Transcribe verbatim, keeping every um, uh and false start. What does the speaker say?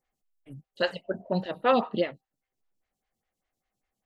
Fazer por conta própria?